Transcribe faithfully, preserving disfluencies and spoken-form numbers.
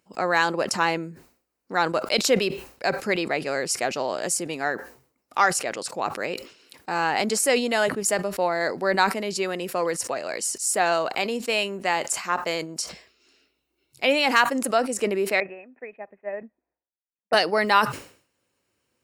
around what time, around what, it should be a pretty regular schedule, assuming our, our schedules cooperate. Uh, and just so you know, like we've said before, we're not going to do any forward spoilers. So anything that's happened, anything that happens in the book is going to be fair game for each episode. But we're not